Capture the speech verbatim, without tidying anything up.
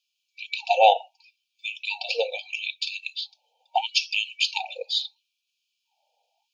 El català, com totes les llengües minoritàries, ha anat sofrint obstacles.